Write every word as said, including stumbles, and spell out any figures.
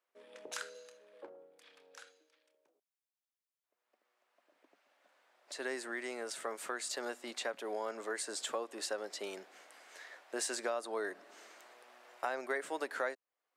Today's reading is from First Timothy chapter one, verses twelve through seventeen. This is God's word. I am grateful to Christ